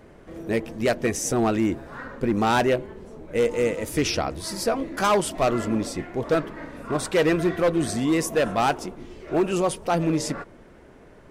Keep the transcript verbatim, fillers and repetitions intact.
né, de atenção ali primária é, é, é fechados. Isso é um caos para os municípios. Portanto, nós queremos introduzir esse debate onde os hospitais municipais